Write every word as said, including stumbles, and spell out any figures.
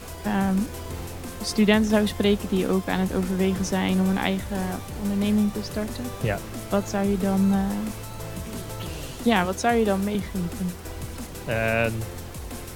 um, studenten zou spreken die ook aan het overwegen zijn om een eigen onderneming te starten. Ja. Wat zou je dan, uh, ja, wat zou je dan meegeven? Uh,